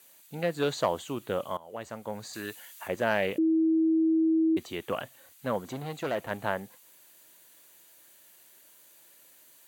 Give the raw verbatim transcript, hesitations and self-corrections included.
应该只有少数的呃外商公司还在阶段。那我们今天就来谈谈